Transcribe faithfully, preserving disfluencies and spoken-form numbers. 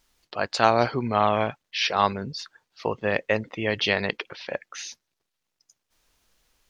by Tarahumara shamans for their entheogenic effects.